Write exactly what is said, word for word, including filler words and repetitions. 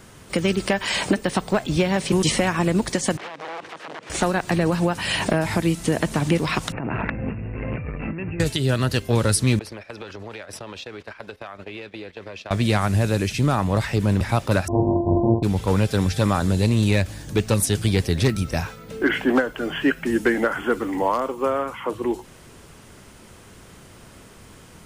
كذلك نتفق وإياها في الدفاع على مكتسب الثورة ألا وهو حرية التعبير وحق التظاهر. من جهته الناطق الرسمي باسم الحزب الجمهوري عصام الشابي تحدث عن غياب الجبهة الشعبية عن هذا الاجتماع مرحبا بحق الاحتفال بمكونات المجتمع المدني بالتنسيقية الجديدة. اجتماع تنسيقي بين أحزاب المعارضة حضروه